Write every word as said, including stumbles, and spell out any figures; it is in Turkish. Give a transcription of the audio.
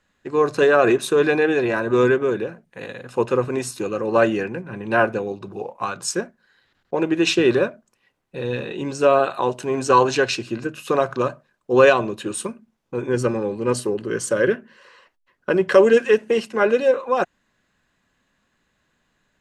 Sigortayı arayıp söylenebilir yani böyle böyle. E, fotoğrafını istiyorlar olay yerinin. Hani nerede oldu bu hadise. Onu bir de şeyle e, imza altına imza alacak şekilde tutanakla olayı anlatıyorsun. Ne zaman oldu, nasıl oldu vesaire. Hani kabul et- etme ihtimalleri var.